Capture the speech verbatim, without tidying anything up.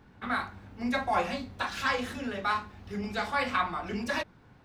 อ่ะมึงจะปล่อยให้ตะไคร่ขึ้นเลยปะถึงมึงจะค่อยทำอ่ะหรือมึงจะให้